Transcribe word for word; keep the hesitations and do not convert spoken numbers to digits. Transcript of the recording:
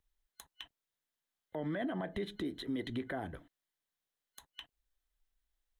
Omena matich tich mit gi kado.